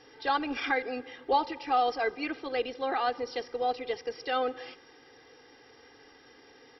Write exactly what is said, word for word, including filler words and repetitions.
John McMartin, Walter Charles, our beautiful ladies, Laura Osnes, Jessica Walter, Jessica Stone.